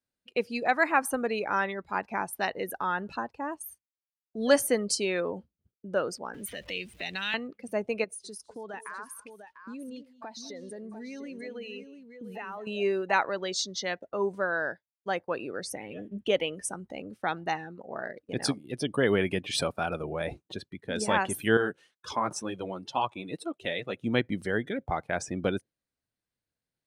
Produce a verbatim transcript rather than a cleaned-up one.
if you ever have somebody on your podcast that is on podcasts, listen to those ones that they've been on, because I think it's just cool to ask unique questions and really, really value that relationship over, like what you were saying, getting something from them, or you it's know. A, it's a great way to get yourself out of the way, just because yes. like if you're constantly the one talking, it's okay. Like you might be very good at podcasting, but it's